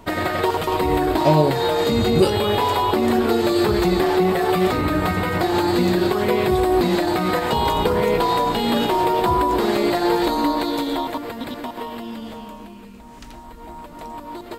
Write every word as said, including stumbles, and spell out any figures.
Oh, look.